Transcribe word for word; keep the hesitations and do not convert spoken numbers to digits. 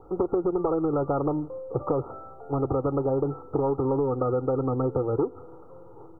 പ്രത്യേകിച്ചൊന്നും പറയുന്നില്ല, കാരണം ഓഫ് കോഴ്സ് മോൻ്റെ ബ്രദറിൻ്റെ ഗൈഡൻസ് ത്രൂ ഔട്ട് ഉള്ളത് കൊണ്ട് അതെന്തായാലും നന്നായിട്ട് വരും.